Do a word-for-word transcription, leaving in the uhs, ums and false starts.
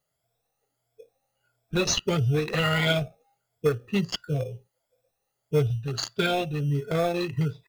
This was the area where Pisco was distilled in the early history.